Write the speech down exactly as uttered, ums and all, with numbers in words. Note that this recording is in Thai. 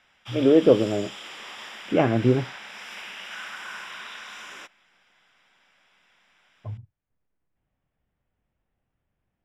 ไม่รู้จะจบยังไงพี่อ่านกันทีไหม